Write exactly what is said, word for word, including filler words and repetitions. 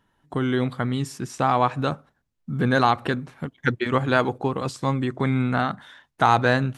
كل يوم خميس الساعة واحدة بنلعب كده. الواحد بيروح لعب الكورة أصلا بيكون تعبان،